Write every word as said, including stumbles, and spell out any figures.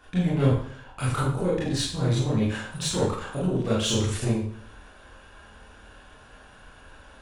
Do you know, I've come quite to despise money and stock and all that sort of thing.